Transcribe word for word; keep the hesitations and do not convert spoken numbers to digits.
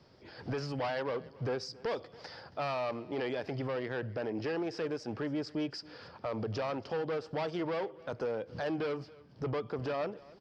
This is why I wrote this book. Um, you know, I think you've already heard Ben and Jeremy say this in previous weeks, um, but John told us why he wrote at the end of the book of John.